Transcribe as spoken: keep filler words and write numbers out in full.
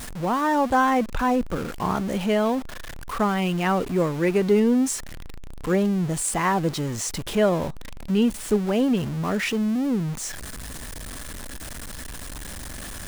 wild-eyed piper on the hill, crying out your rigadoons, bring the savages to kill 'neath the waning Martian moons.